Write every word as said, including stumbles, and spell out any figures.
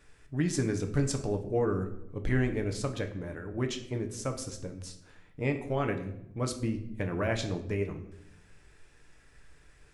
Reason is a principle of order appearing in a subject matter, which in its subsistence and quantity must be an irrational datum.